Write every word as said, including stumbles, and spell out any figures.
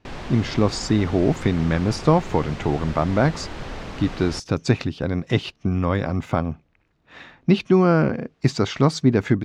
Im Schloss Seehof in Memesdorf vor den Toren Bambergs gibt es tatsächlich einen echten Neuanfang. Nicht nur ist das Schloss wieder für